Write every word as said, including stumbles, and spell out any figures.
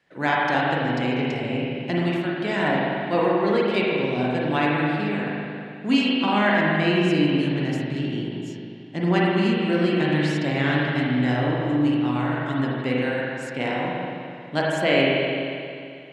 wrapped up in the day-to-day, and we forget what we're really capable of and why we're here. We are amazing luminous beings, and when we really understand and know who we are on the bigger scale, let's say